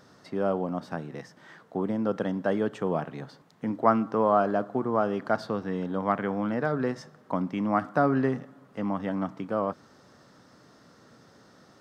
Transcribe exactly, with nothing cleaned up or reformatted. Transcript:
Ciudad de Buenos Aires, cubriendo treinta y ocho barrios. En cuanto a la curva de casos de los barrios vulnerables, continúa estable. Hemos diagnosticado